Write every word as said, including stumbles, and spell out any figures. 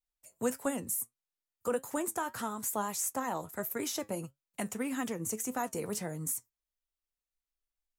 with Quince. Go to quince.com slash style for free shipping and three sixty-five day returns.